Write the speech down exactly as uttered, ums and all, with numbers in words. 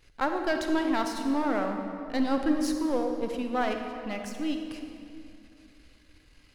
I will go to my house tomorrow and open the school, if you like, next week.